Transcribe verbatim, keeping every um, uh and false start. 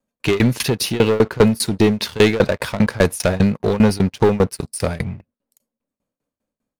Geimpfte Tiere können zudem Träger der Krankheit sein, ohne Symptome zu zeigen.